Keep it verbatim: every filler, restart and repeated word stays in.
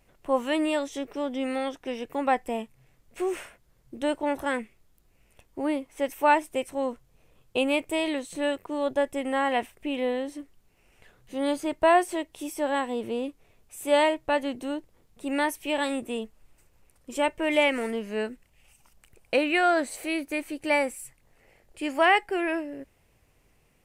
pour venir au secours du monstre que je combattais. Pouf! Deux contre un. Oui, cette fois c'était trop. Et n'était le secours d'Athéna la pileuse. Je ne sais pas ce qui serait arrivé. C'est elle, pas de doute, qui m'inspire une idée. J'appelai mon neveu. Hélios, fils d'Éphiclès, tu vois que le...